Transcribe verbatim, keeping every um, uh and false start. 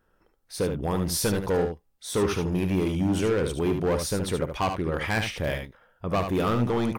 said one cynical social media user as Weibo censored a popular hashtag about the ongoing